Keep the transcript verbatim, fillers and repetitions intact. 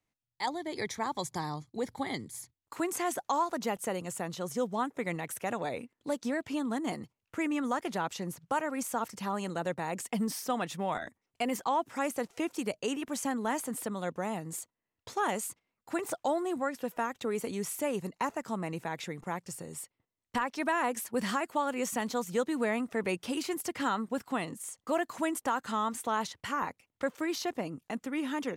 Elevate your travel style with Quince. Quince has all the jet-setting essentials you'll want for your next getaway, like European linen, premium luggage options, buttery soft Italian leather bags, and so much more. And is all priced at fifty to eighty percent less than similar brands. Plus, Quince only works with factories that use safe and ethical manufacturing practices. Pack your bags with high-quality essentials you'll be wearing for vacations to come with Quince. Go to quince.com slash pack for free shipping and three